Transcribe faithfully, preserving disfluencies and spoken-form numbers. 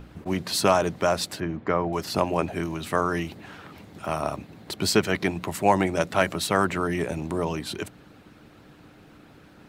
We decided best to go with someone who was very uh, specific in performing that type of surgery and really, if